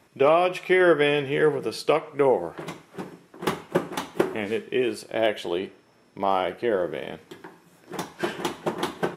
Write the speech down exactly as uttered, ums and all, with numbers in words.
Dodge Caravan here with a stuck door. And it is actually my Caravan.